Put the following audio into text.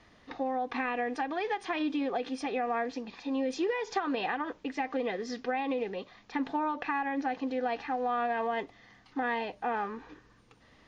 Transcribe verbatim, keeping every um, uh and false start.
temporal patterns. I believe that's how you do, like, you set your alarms in continuous. You guys tell me. I don't exactly know. This is brand new to me. Temporal patterns, I can do, like, how long I want my, um,